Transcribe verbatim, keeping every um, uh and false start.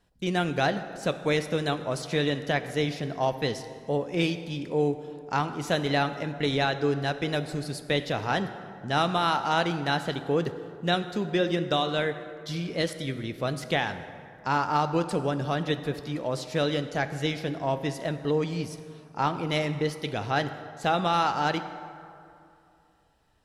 Tinanggal sa pwesto ng Australian Taxation Office o A T O ang isa nilang empleyado na pinagsususpetsahan na maaaring nasa likod ng two billion dollar G S T refund scam. Aabot sa one hundred fifty Australian Taxation Office employees ang ine-imbestigahan sa maaari